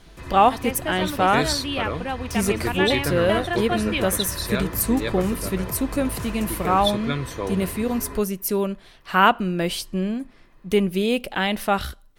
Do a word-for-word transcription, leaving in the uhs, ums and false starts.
braucht jetzt einfach diese Quote, eben, dass es für die Zukunft, für die zukünftigen Frauen, die eine Führungsposition haben möchten, den Weg einfach